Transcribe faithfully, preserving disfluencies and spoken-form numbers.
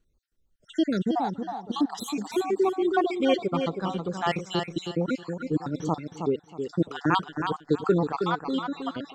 なんか自然の流れで爆発再生っていうのがそうかなっていくのかなっていう